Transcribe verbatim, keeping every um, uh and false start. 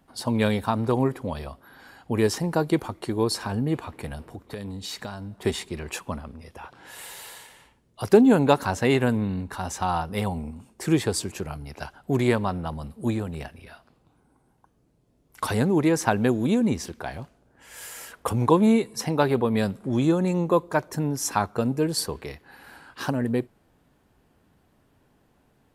성령의 감동을 통하여 우리의 생각이 바뀌고 삶이 바뀌는 복된 시간 되시기를 축원합니다. 어떤 유언가 가사에 이런 가사 내용 들으셨을 줄 압니다. 우리의 만남은 우연이 아니야. 과연 우리의 삶에 우연이 있을까요? 곰곰이 생각해 보면 우연인 것 같은 사건들 속에 하나님의